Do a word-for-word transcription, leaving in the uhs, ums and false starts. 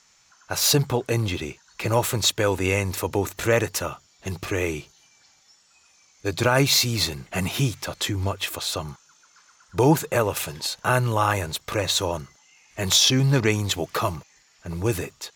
A simple injury can often spell the end for both predator and prey. The dry season and heat are too much for some. Both elephants and lions press on, and soon the rains will come, and with it,